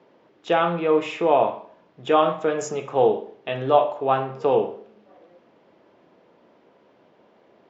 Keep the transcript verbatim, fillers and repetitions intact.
Zhang Youshuo, John Fearns Nicoll and Loke Wan Tho